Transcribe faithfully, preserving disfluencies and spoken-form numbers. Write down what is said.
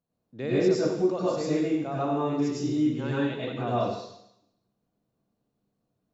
There is a food court selling Kamameshi behind Edmund's house.